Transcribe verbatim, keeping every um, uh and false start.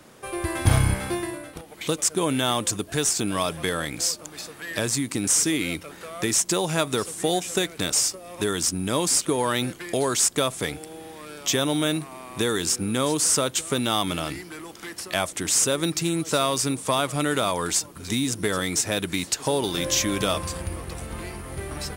Let's go now to the piston rod bearings. As you can see, they still have their full thickness. There is no scoring or scuffing. Gentlemen, there is no such phenomenon. After seventeen thousand five hundred hours, these bearings had to be totally chewed up.